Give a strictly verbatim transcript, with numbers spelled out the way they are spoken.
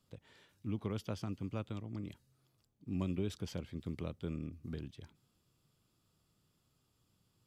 Lucrul ăsta s-a întâmplat în România. Mă îndoiesc că s-ar fi întâmplat în Belgia.